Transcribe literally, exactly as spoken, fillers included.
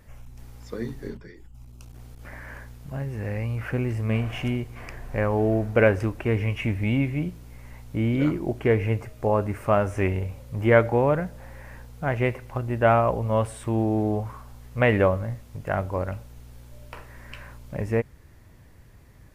Isso aí é terrível. Mas é, infelizmente é o Brasil que a gente vive e é. O que a gente pode fazer de agora, a gente pode dar o nosso melhor, né? De agora. Mas é